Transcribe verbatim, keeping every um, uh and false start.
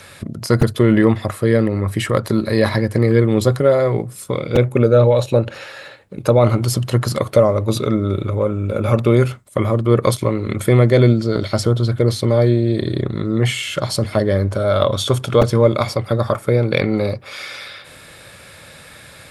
بتذاكر طول اليوم حرفيا ومفيش وقت لأي حاجة تانية غير المذاكرة. وغير كل ده هو أصلا طبعا هندسة بتركز أكتر على جزء اللي هو ال- الهاردوير. فالهاردوير أصلا في مجال ال- الحاسبات والذكاء الاصطناعي مش أحسن حاجة. يعني أنت السوفت دلوقتي هو الأحسن حاجة حرفيا، لأن